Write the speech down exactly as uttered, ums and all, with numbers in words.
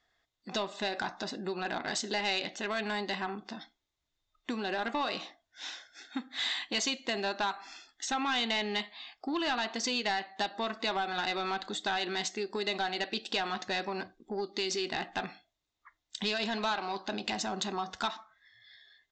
Toffe katsoi Dumbledorea silleen, hei, et sä voi noin tehdä, mutta Dumbledore voi. Ja sitten tota, samainen kuulija laittoi siitä, että porttiavaimella ei voi matkustaa ilmeisesti kuitenkaan niitä pitkiä matkoja, kun puhuttiin siitä, että ei ole ihan varmuutta, mikä se on se matka.